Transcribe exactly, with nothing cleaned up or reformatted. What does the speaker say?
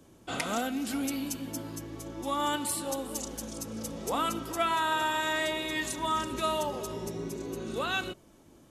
One dream, one soul, one prize, one goal, one